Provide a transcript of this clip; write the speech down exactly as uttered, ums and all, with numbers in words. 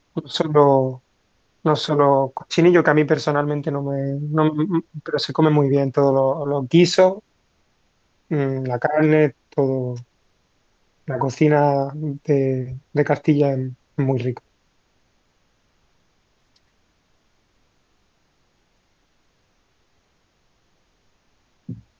No solo, no solo cochinillo, que a mí personalmente no me, no me- pero se come muy bien todos los, los guisos, mm, la carne, todo, la cocina de, de Castilla es muy rica.